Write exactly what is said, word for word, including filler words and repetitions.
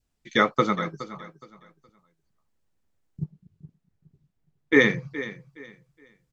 時期あったじゃないですか。ええ。